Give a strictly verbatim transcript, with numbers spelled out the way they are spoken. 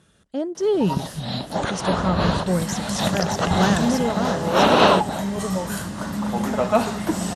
Indeed. Mister Hopper's voice expressed glad surprise.